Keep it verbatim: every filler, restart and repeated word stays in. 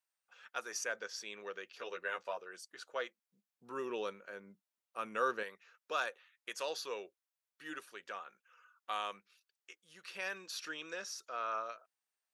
as I said, the scene where they kill their grandfather is, is quite brutal and, and unnerving, but it's also beautifully done. Um, you can stream this uh,